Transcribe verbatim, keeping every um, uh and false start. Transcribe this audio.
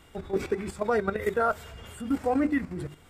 প্রত্যেকেই সবাই মানে এটা শুধু কমিটির পূজা।